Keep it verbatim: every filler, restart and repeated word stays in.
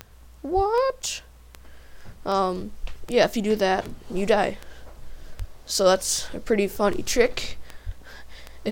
What? Um, yeah, if you do that, you die. So that's a pretty funny trick.